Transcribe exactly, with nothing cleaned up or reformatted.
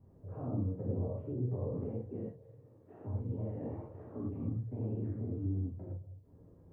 Come to the people, Nick. For yes, we can save the deep.